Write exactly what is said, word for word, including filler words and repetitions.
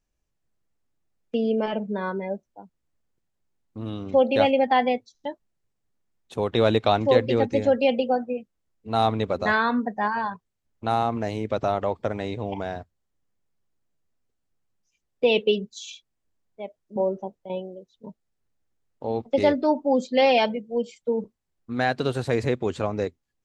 Teamer नाम है उसका। हम्म छोटी क्या? वाली बता दे अच्छा। छोटी वाली कान की हड्डी छोटी होती सबसे है। छोटी हड्डी कौन सी है? नाम नहीं पता। नाम बता। नाम नहीं पता, डॉक्टर नहीं हूं मैं। स्टेपिज। स्टेप बोल सकते हैं इंग्लिश में। अच्छा ओके। चल तू पूछ ले, अभी पूछ तू। मैं तो तुझसे सही सही पूछ रहा हूँ, देख।